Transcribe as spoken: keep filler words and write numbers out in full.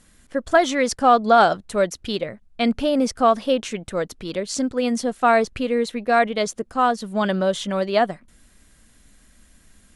For pleasure is called love towards Peter, and pain is called hatred towards Peter, simply insofar as Peter is regarded as the cause of one emotion or the other.